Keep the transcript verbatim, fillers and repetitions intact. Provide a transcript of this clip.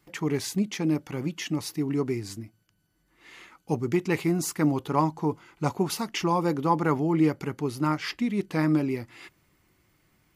uresničene pravičnosti v ljubezni. Ob betlehemskem otroku lahko vsak človek dobre volje prepozna štiri temelje,